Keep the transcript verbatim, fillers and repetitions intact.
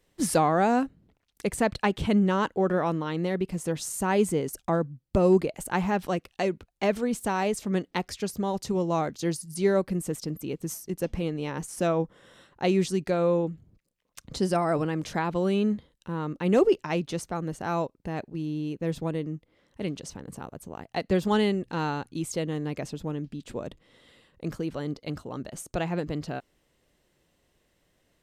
Zara, except I cannot order online there because their sizes are bogus. I have like a, every size from an extra small to a large. There's zero consistency. It's a, it's a pain in the ass. So I usually go to Zara when I'm traveling. Um, I know we, I just found this out that we, there's one in, I didn't just find this out. That's a lie. I, there's one in uh, Easton, and I guess there's one in Beechwood, in Cleveland, and Columbus, but I haven't been to